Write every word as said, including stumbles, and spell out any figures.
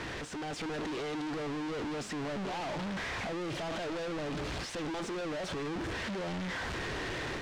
semester, and at the end you go read it and you'll see like, wow, I really thought that way like six months ago. That's weird. Yeah.